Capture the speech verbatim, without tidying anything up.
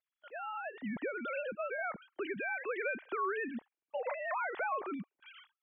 God, you gotta look at that. Look at that. Look at that syringe. Over five thousand.